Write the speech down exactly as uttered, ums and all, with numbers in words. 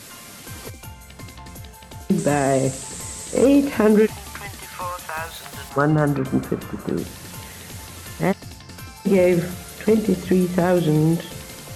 by eight hundred twenty-four thousand one hundred fifty-two. That gave twenty-three thousand